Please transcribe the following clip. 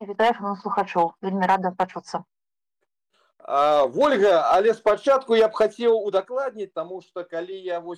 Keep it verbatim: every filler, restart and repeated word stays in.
Вітаю слухачоў, вельмі рада пачуцца. Вольга, але спачатку я б хацеў удакладніць, таму што калі я вось